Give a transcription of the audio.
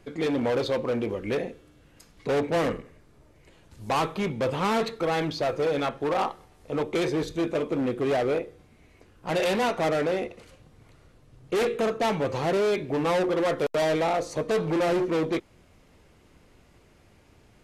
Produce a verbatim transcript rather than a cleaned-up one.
એટલે એને modus operandi બદલે તો પણ બાકી બધા જ ક્રાઇમ સાથે એના પૂરા એનો કેસ હિસ્ટ્રી તરત નીકળી આવે અને એના કારણે એક કરતા વધારે ગુનાઓ કરવા ટેવાયેલા સતત ગુનાહિત પ્રવૃત્તિ